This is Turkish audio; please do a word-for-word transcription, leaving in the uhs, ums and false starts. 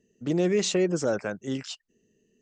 Bir nevi şeydi zaten ilk